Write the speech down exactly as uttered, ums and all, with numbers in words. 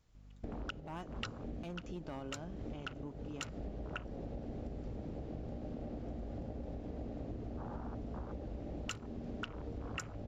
baht, N T dollar, and rupiah.